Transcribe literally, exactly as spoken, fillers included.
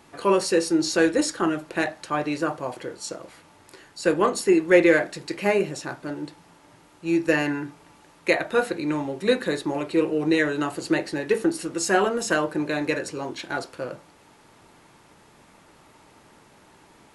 glycolysis, and so this kind of P E T tidies up after itself. So once the radioactive decay has happened, you then get a perfectly normal glucose molecule, or near enough as makes no difference to the cell, and the cell can go and get its lunch as per.